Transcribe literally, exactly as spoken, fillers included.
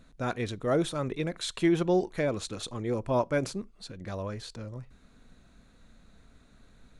"That is a gross and inexcusable carelessness on your part, Benson," said Galloway sternly.